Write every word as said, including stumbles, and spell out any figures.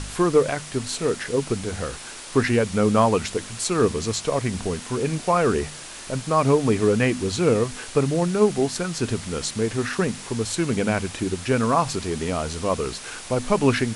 further active search open to her, for she had no knowledge that could serve as a starting point for inquiry, and not only her innate reserve, but a more noble sensitiveness made her shrink from assuming an attitude of generosity in the eyes of others by publishing